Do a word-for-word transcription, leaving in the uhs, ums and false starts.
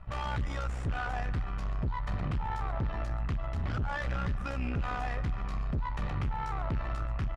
on your side. Light up the night.